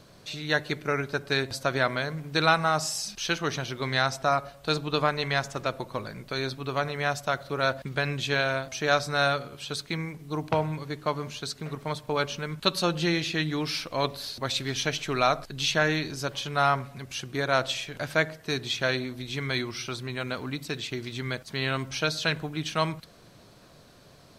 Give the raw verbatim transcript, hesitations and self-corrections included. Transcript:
Jakie priorytety stawiamy? Dla nas przyszłość naszego miasta to jest budowanie miasta dla pokoleń. To jest budowanie miasta, które będzie przyjazne wszystkim grupom wiekowym, wszystkim grupom społecznym. To, co dzieje się już od właściwie sześciu lat, dzisiaj zaczyna przybierać efekty. Dzisiaj widzimy już zmienione ulice, dzisiaj widzimy zmienioną przestrzeń publiczną.